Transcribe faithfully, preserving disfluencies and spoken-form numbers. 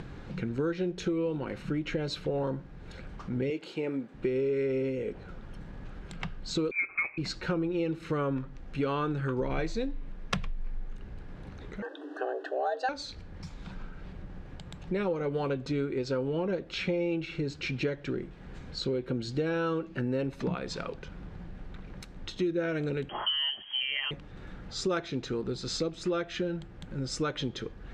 Conversion tool, my free transform, make him big. So he's coming in from beyond the horizon. Coming towards us. Now what I want to do is I want to change his trajectory. So it comes down and then flies out. To do that, I'm going to selection tool. There's a sub selection and the selection tool.